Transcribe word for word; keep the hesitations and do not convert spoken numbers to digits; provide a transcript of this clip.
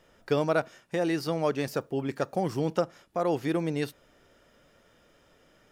A Câmara realiza uma audiência pública conjunta para ouvir o ministro